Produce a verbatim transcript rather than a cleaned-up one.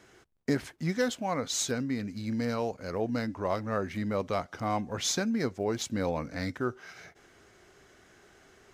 If you guys want to send me an email at oldmangrognard at gmail dot com or send me a voicemail on Anchor,